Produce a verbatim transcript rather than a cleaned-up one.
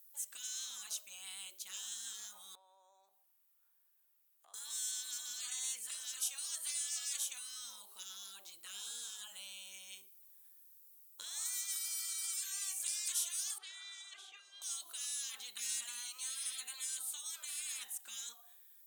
Skąd ciało. Oj, Zosiu, Zosiu, chodź dalej. Oj, Zosiu, Zosiu, chodź dalej, niech na słoneczko